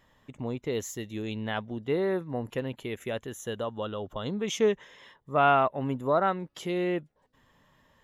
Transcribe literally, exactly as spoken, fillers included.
محیط استدیویی نبوده ممکنه کیفیت صدا بالا و پایین بشه و امیدوارم که